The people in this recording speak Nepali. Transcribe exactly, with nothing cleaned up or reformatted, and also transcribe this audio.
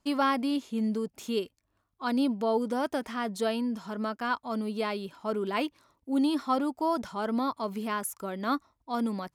रूढिवादी हिन्दु थिए अनि बौद्ध तथा जैन धर्मका अनुयायीहरूलाई उनीहरूको धर्म अभ्यास गर्न अनुमति